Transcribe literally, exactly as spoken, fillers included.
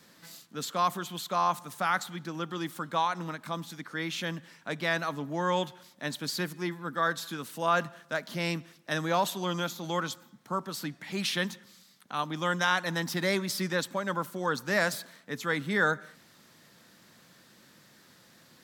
The scoffers will scoff. The facts will be deliberately forgotten when it comes to the creation, again, of the world, and specifically regards to the flood that came. And we also learn this, the Lord is purposely patient. Um, we learned that. And then today we see this. Point number four is this. It's right here.